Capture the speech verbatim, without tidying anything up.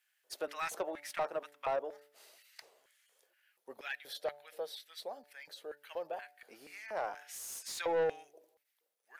Spent the last couple weeks talking about the Bible. We're glad you've stuck with us this long. Thanks for coming back. Yes. So, we're